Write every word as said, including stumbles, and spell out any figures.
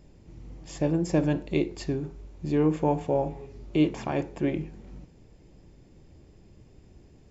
seven seven eight two Zero four four eight five three